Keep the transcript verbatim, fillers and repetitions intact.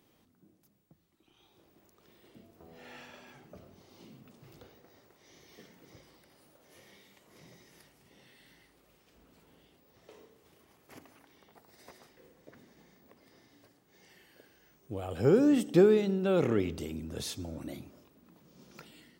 Well, who's doing the reading this morning?